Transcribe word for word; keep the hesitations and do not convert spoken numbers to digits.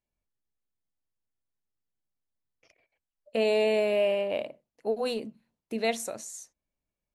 Eh, uy, diversos.